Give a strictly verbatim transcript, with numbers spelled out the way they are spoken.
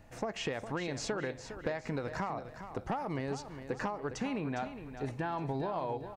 flex shaft reinserted back into the collet. The problem is the collet retaining nut is down below